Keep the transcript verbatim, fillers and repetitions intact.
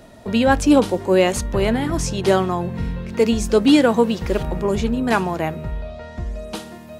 obývacího pokoje spojeného s jídelnou, který zdobí rohový krb obložený mramorem.